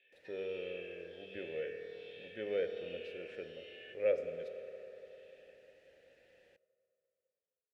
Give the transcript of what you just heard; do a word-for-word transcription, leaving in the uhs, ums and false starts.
Убивает. Убивает туннель совершенно разными